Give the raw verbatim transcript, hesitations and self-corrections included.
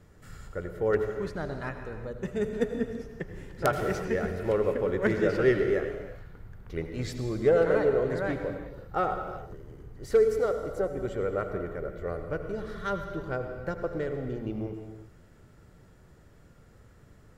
California. Who's not an actor, but exactly. Yeah, he's more of a politician, really. Yeah, Clint Eastwood, yeah, right, you know, all these right. people. Uh, so it's not it's not because you're an actor you cannot run, but you have to have dapat merong minimum